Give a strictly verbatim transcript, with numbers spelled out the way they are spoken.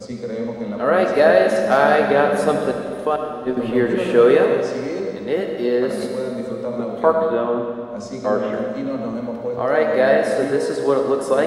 Alright guys, I got something fun new here to show you, and it is the Park Zone Archer. Alright guys, so this is what it looks like.